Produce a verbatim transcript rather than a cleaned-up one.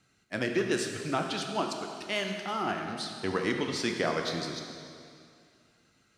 And they did this not just once, but ten times. They were able to see galaxies as